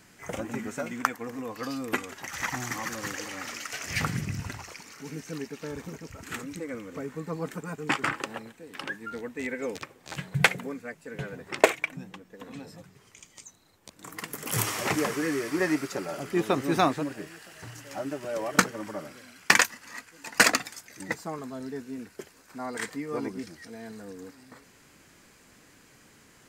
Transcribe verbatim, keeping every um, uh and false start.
దిగునే కొడుకులు ఒకడు పోలీసులు ఇటు తయారు అంతే కదా మరి పైపులతో కొడుతున్నారు అంతే దీంతో కొడితే ఇరగవు బోన్ ఫ్రాక్చర్ కాదని వీడియో తీపించాలా తీసాం తీసాం సార్ అంతా వాటర్ కనపడాలి తీస్తా ఉన్నా వీడియో తీయండి నాలుగు టీవీ వాళ్ళకి